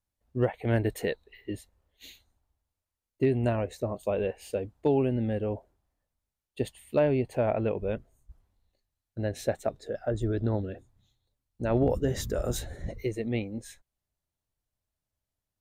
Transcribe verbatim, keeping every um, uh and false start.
recommend a tip is do the narrow stance like this. So ball in the middle, just flail your toe out a little bit and then set up to it as you would normally. Now what this does is it means